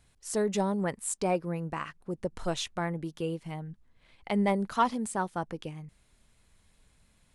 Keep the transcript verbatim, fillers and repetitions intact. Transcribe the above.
Sir John went staggering back with the push Barnaby gave him, and then caught himself up again.